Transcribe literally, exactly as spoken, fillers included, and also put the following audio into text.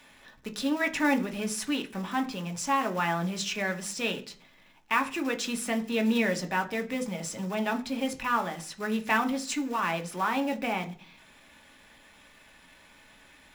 The king returned with his suite from hunting and sat awhile in his chair of estate, after which he sent the emirs about their business and went up to his palace, where he found his two wives lying abed